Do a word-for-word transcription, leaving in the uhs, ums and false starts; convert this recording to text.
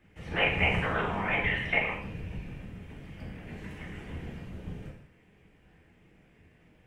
Make things a little more interesting.